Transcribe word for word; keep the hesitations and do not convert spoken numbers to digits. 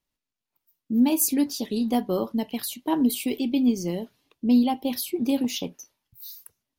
Mess Lethierry d'abord n'aperçut pas Monsieur Ebenezer, mais il aperçut Déruchette.